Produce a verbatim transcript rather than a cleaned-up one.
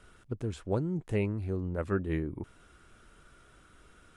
But there's one thing he'll never do.